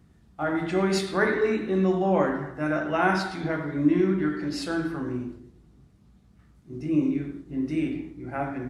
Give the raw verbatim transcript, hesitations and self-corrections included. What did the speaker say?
I rejoice greatly in the Lord that at last you have renewed your concern for me. Indeed, you, indeed, you have been